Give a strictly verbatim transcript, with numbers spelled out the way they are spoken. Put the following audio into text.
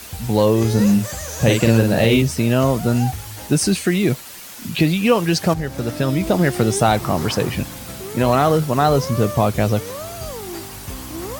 blows and taking it in the A's, you know, then this is for you. Because you don't just come here for the film, you come here for the side conversation. You know, when I, li- when I listen to a podcast, like,